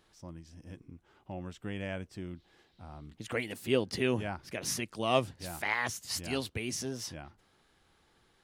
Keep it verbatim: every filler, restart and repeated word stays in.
Excellent. He's hitting homers. Great attitude. Um, He's great in the field, too. Yeah. He's got a sick glove. He's yeah. fast. Steals yeah. bases. Yeah.